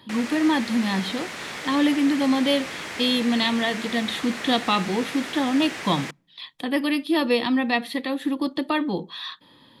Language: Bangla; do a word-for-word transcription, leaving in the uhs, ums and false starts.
গ্রুপের মাধ্যমে আসো তাহলে কিন্তু তোমাদের এই মানে আমরা যেটা সুদটা পাবো সুদটা অনেক কম। তাতে করে কি হবে, আমরা ব্যবসাটাও শুরু করতে পারবো,